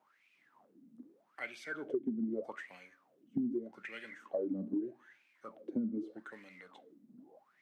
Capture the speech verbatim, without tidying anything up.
I decided to give it another try, using the Dragonfly library that Tevis recommended.